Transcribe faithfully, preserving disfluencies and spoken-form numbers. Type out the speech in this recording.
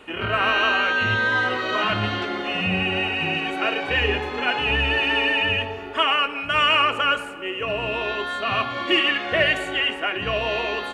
Она засмеется, или песней зальется.